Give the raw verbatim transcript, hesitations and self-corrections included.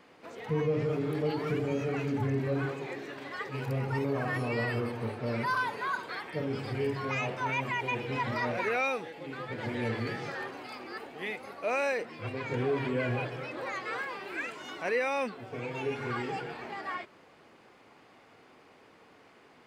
थोड़ा सा रिमल से ज़्यादा रिमल एक बार थोड़ा अपना आवाज़ करता है। कल इस रेस में आपने हमें सहयोग दिया है। हरिओम।